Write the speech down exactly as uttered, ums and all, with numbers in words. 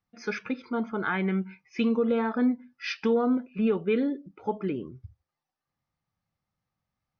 so spricht man von einem singulären Sturm-Liouville-Problem.